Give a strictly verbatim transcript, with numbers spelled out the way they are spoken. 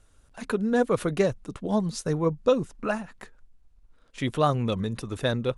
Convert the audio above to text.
I could never forget that once they were both black." She flung them into the fender.